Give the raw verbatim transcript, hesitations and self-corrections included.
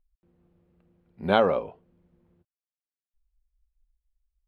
narrow,